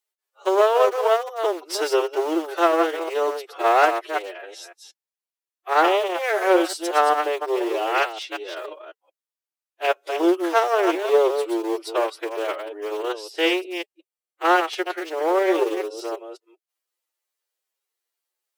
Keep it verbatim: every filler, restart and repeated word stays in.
Hello and welcome to the Blue Collar Heels Podcast. I am your host, Tom Migliaccio. At Blue Collar Heels, we will talk about real estate, entrepreneurialism,